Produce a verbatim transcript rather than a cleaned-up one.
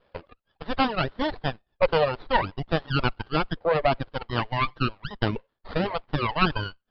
If you're talking like this, then that's a lot of story because you're going to have to draft a quarterback that's going to be a long-term rebate. Same with Carolina.